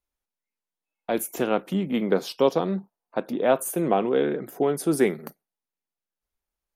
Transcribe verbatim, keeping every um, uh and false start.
Als Therapie gegen das Stottern hat die Ärztin Manuel empfohlen zu singen.